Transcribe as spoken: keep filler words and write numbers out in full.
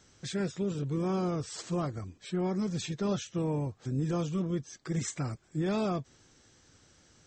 Большая сложность была с флагом. Шеварднадзе считал, что не должно быть креста. Я